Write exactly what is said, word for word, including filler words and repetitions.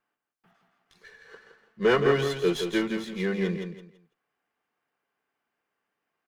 Members of Students' Union